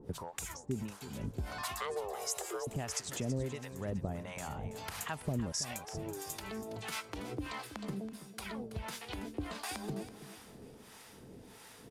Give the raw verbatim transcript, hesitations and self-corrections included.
Sydney Newman. This podcast is generated and read by an A I. Have fun listening.